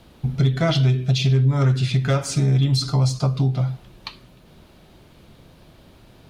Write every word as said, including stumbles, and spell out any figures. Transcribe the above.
При каждой очередной ратификации Римского статута.